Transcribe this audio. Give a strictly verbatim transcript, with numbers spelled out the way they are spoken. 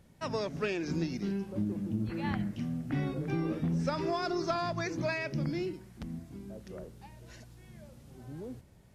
A friend is needed. You got it. Someone who's always glad for me. That's right.